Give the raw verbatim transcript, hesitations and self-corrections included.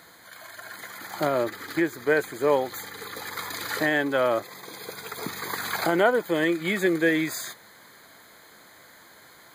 uh, gives the best results. And uh, another thing, using these